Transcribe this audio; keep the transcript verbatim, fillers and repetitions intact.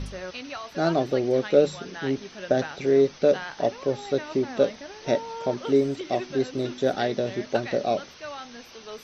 None of the workers repatriated or prosecuted had complaints of this nature either, he pointed out.